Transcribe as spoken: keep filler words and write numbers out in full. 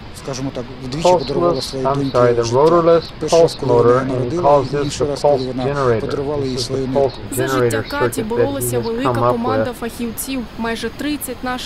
скажімо так, вдвічі подарувала своїй доньці життя. Перший раз, коли вона народила, і інший раз, коли вона подарувала їй свою нирку. За життя Каті боролася велика команда фахівців, майже тридцять наших